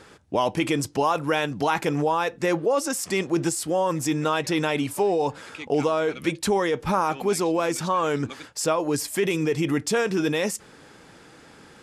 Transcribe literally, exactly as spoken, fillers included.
While Picken's blood ran black and white, there was a stint with the Swans in nineteen eighty-four, although Victoria Park was always home, so it was fitting that he'd return to the nest